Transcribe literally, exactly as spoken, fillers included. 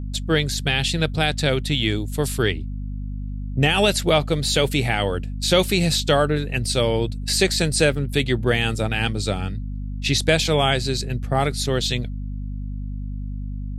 brings Smashing the Plateau to you for free. Now let's welcome Sophie Howard. Sophie has started and sold six and seven figure brands on Amazon. She specializes in product sourcing.